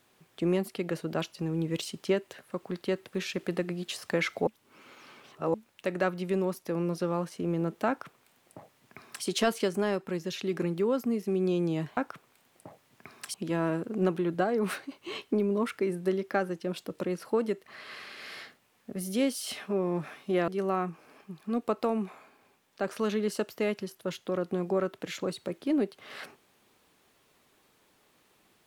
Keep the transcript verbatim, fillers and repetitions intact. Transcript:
Тюменский государственный университет, факультет высшая педагогическая школа. Тогда в девяностые он назывался именно так. Сейчас, я знаю, произошли грандиозные изменения. Я наблюдаю немножко издалека за тем, что происходит. Здесь я родила, ну, потом так сложились обстоятельства, что родной город пришлось покинуть.